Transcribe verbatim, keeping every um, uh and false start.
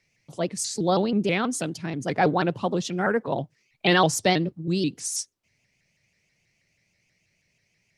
like slowing down sometimes. Like I want to publish an article and I'll spend weeks